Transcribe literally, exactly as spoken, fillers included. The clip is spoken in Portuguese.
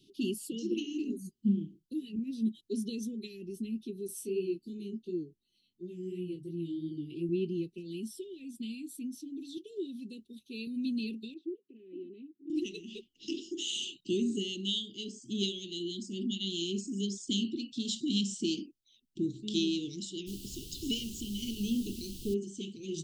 Que isso que isso. Hum. Ah, imagina, os dois lugares, né, que você comentou. Ai, Adriana, eu iria para Lençóis, né? Sem sombra de dúvida, porque o mineiro gosta de praia, né? Pois é, não, eu, e olha, Lençóis Maranhenses eu sempre quis conhecer, porque hum. eu acho, só de ver assim, né? Linda aquela coisa, assim, aquelas